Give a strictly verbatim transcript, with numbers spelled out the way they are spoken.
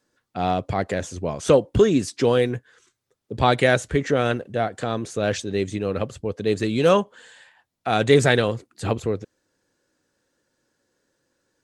uh, podcast as well. So please join the podcast, patreon.com slash the Daves You Know to help support the Daves that you know. Uh, Daves I know to help support the